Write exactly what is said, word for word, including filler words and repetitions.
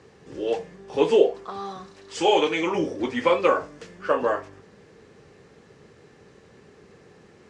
我合作啊，所有的那个路虎 Defender 上面